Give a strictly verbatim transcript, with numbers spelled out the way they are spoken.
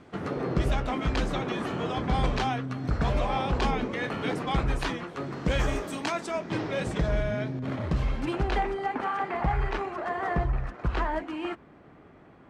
مين دلك على قلبه وقال حبيب